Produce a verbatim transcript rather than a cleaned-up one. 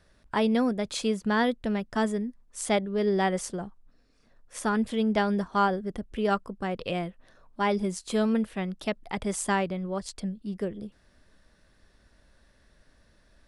"I know that she is married to my cousin," said Will Ladislaw, sauntering down the hall with a preoccupied air, while his German friend kept at his side and watched him eagerly.